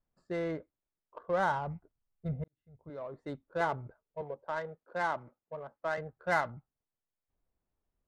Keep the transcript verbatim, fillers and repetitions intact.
say crab in Haitian Creole. You say crab. One more time, crab. One last time, crab.